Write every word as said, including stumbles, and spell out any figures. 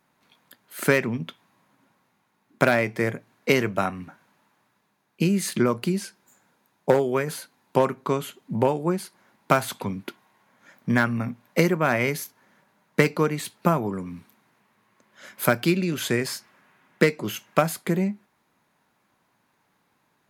ferunt praeter herbam. Is locis oves porcos boves pascunt, nam herba est pecoris pabulum. Facilius est pecus pascere